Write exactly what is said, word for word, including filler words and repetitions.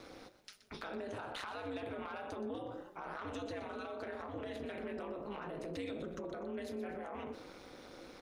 कल में था अठारह मिनट में मारा था वो, और हम जो थे मतलब करें हम उन्नीस मिनट में दौड़ मारे थे, ठीक है। तो टोटल उन्नीस मिनट में हम